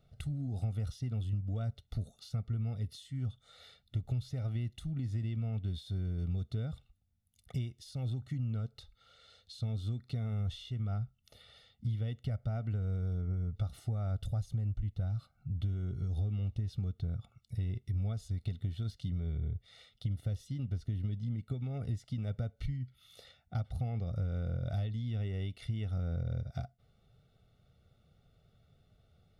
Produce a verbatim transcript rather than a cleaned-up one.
tout renverser dans une boîte pour simplement être sûr de conserver tous les éléments de ce moteur, et sans aucune note, sans aucun schéma, il va être capable, euh, parfois trois semaines plus tard, de remonter ce moteur. Et, et moi, c'est quelque chose qui me qui me fascine, parce que je me dis, mais comment est-ce qu'il n'a pas pu apprendre euh, à lire et à écrire euh, à